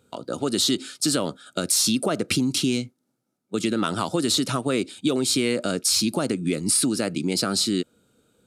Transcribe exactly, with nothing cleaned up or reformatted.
的，或者是这种呃奇怪的拼贴，我觉得蛮好，或者是他会用一些呃奇怪的元素在里面，像是